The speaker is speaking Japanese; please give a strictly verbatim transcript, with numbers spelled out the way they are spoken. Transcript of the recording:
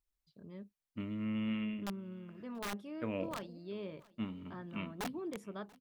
ですよね。うーん。うん、でも和牛とでもはいえ、うんうんあの、うん。日本で育っ